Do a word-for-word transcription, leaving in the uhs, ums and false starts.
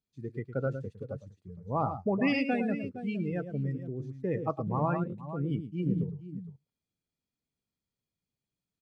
で結果出した人たちっていうのは、もう例外なくいいねやコメントをして、あと周りの人にいいねと